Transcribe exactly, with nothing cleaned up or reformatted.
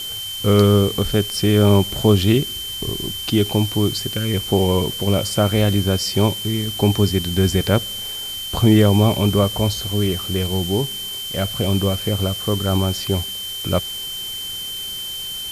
euh, En fait, c'est un projet euh, qui est composé, c'est-à-dire pour, pour la, sa réalisation est composée de deux étapes. Premièrement, on doit construire les robots et après on doit faire la programmation. La